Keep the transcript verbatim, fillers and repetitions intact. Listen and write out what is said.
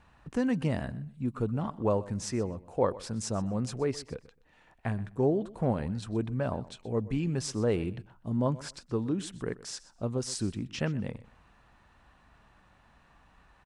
Then again, you could not well conceal a corpse in someone's waistcoat, and gold coins would melt or be mislaid amongst the loose bricks of a sooty chimney.